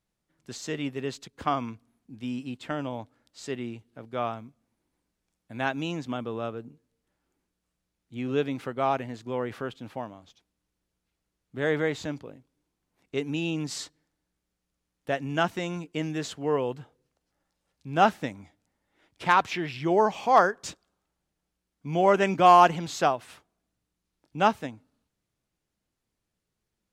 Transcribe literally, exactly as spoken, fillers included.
the city that is to come, the eternal city of God. And that means, my beloved, you living for God and His glory first and foremost. Very, very simply. It means that nothing in this world, nothing captures your heart more than God Himself. Nothing.